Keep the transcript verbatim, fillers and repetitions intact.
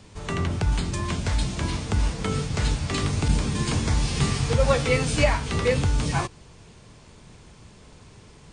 这个会边下边长。